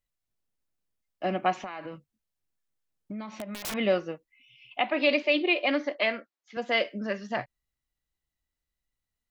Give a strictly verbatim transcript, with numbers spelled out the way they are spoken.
ano passado. Nossa, é maravilhoso. É porque ele sempre, eu não sei, eu- se você, não sei se você